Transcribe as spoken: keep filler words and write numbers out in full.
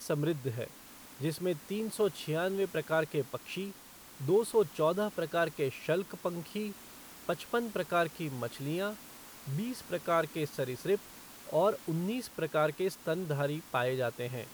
समृद्ध है, जिसमें तीन सौ छियानवे प्रकार के पक्षी, दो सौ चौदह प्रकार के शल्कपंखी, पचपन प्रकार की मछलियाँ, बीस प्रकार के सरीसृप और उन्नीस प्रकार के स्तनधारी पाए जाते हैं।